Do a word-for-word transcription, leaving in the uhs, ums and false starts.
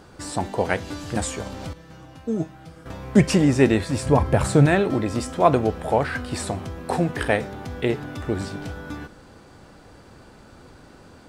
sans correct, bien sûr. Ou utilisez des histoires personnelles ou des histoires de vos proches qui sont concrètes et plausibles.